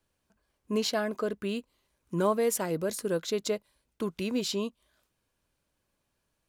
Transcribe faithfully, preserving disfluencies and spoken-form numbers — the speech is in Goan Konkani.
निशाण करपी नवे सायबर सुरक्षेचे तूटीविशीं